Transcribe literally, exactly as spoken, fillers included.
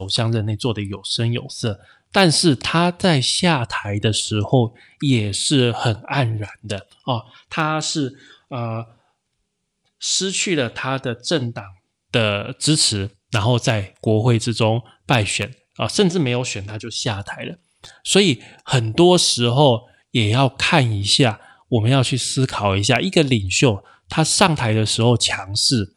相任内做的有声有色，但是他在下台的时候也是很黯然的哦，他是呃失去了他的政党的支持，然后在国会之中败选啊，甚至没有选他就下台了。所以很多时候也要看一下，我们要去思考一下，一个领袖他上台的时候强势，